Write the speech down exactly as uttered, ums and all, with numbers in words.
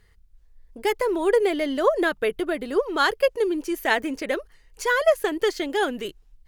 గత మూడు నెలల్లో నా పెట్టుబడులు మార్కెట్ను మించి సాధించడం చాలా సంతోషంగా ఉంది.